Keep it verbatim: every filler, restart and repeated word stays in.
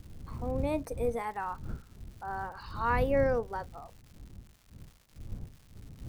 opponent is at a, a higher level.